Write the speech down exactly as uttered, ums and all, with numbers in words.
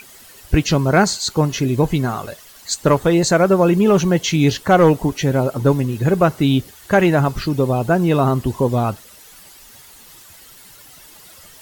Pričom raz skončili vo finále. Z trofeje sa radovali Miloš Mečíř, Karol Kučera a Dominik Hrbatý, Karina Habšudová, Daniela Hantuchová,